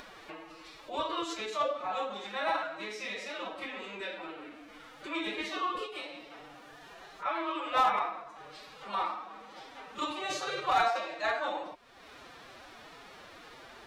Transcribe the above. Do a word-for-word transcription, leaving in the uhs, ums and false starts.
ও তো সেসব ভালো বুঝবে না, দেশে এসে লক্ষ্মীর নিন্দা করবে। তুমি দেখেছো লক্ষ্মীকে? আমি বললাম না মা, মা দক্ষিণেশ্বরী তো আছে, দেখো